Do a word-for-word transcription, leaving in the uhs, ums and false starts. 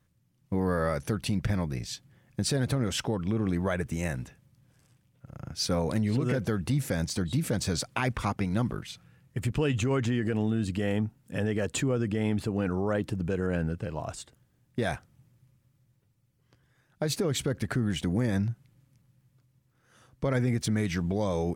or uh, thirteen penalties. And San Antonio scored literally right at the end. Uh, so, and you so look that, at their defense, their defense has eye-popping numbers. If you play Georgia, you're going to lose a game, and they got two other games that went right to the bitter end that they lost. Yeah. I still expect the Cougars to win, but I think it's a major blow